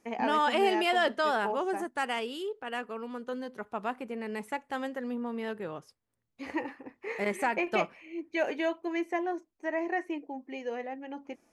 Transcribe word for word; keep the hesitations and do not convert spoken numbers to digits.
Eh, a No, veces es me el da miedo de como que todas. Vos vas a cosa. estar ahí para con un montón de otros papás que tienen exactamente el mismo miedo que vos. Es Exacto. que yo, yo comencé a los tres recién cumplidos, él al menos